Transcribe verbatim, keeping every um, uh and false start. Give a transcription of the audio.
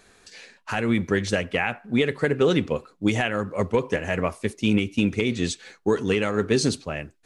How do we bridge that gap? We had a credibility book. We had our, our book that had about fifteen, eighteen pages where it laid out our business plan.